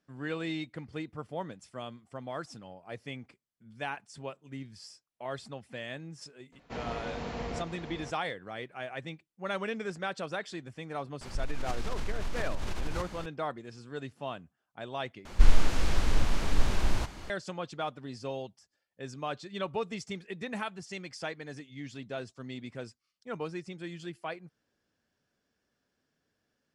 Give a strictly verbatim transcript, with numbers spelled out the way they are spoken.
really complete performance from from Arsenal. I think that's what leaves Arsenal fans uh, something to be desired, right? I, I think when I went into this match, I was actually, the thing that I was most excited about is, oh, Gareth Bale in the North London derby. This is really fun. I like it. I don't care so much about the result as much. You know, both these teams, it didn't have the same excitement as it usually does for me because, you know, both of these teams are usually fighting